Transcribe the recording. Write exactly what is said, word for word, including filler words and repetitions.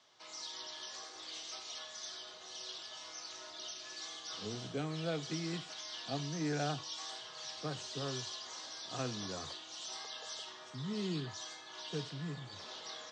ou dans la vie, Amira, Pascal, Allah. Mille, sept mille.